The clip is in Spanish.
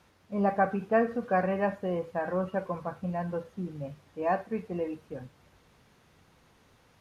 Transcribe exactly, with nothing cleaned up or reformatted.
En la capital su carrera se desarrolla compaginando cine, teatro y televisión.